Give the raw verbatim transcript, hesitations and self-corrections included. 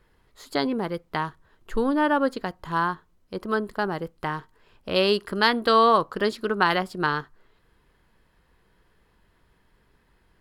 수잔이 말했다. 좋은 할아버지 같아. 에드먼드가 말했다. 에이, 그만둬. 그런 식으로 말하지 마.